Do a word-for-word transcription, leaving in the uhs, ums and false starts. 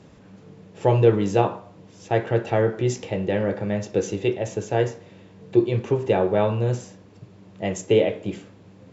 from the result physiotherapists can then recommend specific exercise to improve their wellness and stay active